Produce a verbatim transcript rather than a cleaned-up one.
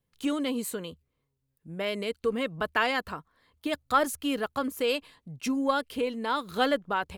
کیوں نہیں سنی؟ میں نے تمہیں بتایا تھا کہ قرض کی رقم سے جوا کھیلنا غلط بات ہے۔